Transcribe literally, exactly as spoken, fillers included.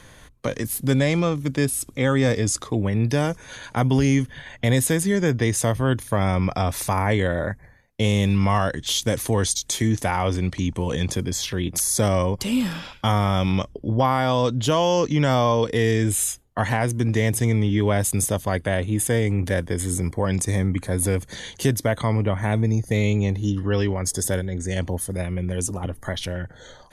But it's the name of this area is Cahuenga, I believe. And it says here that they suffered from a fire in March that forced two thousand people into the streets. So, damn. Um, while Joel, you know, is or has been dancing in the U S and stuff like that, he's saying that this is important to him because of kids back home who don't have anything, and he really wants to set an example for them, and there's a lot of pressure